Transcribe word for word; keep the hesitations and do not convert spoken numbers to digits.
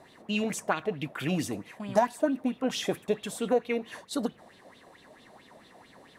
yield started decreasing. That's when people shifted to sugarcane. So the